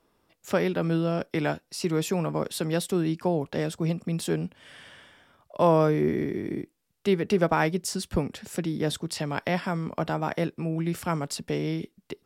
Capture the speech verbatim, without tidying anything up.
forældremøder eller situationer, hvor, som jeg stod i i går, da jeg skulle hente min søn. Og øh, det, det var bare ikke et tidspunkt, fordi jeg skulle tage mig af ham, og der var alt muligt frem og tilbage. Det,